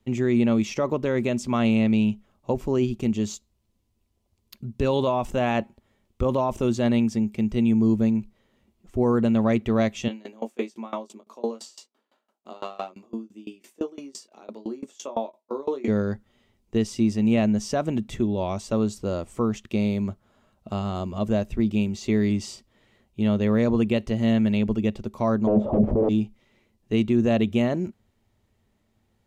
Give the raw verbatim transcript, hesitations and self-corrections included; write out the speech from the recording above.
injury. You know, he struggled there against Miami. Hopefully he can just build off that, build off those innings and continue moving forward in the right direction. And he'll face Miles McCullough, um, who the Phillies, I believe, saw earlier this season. Yeah, in the seven to two loss. That was the first game um, of that three-game series. You know, they were able to get to him and able to get to the Cardinals. Hopefully they do that again.